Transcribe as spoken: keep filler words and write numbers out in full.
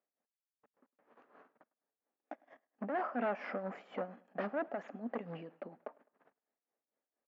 Да хорошо, все, давай посмотрим ютуб.